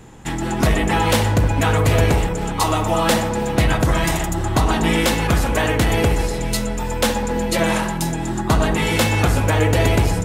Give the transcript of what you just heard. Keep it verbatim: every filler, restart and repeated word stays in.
Late at night, not okay. All I want, and I pray, all I need are some better days. Yeah, all I need are some better days.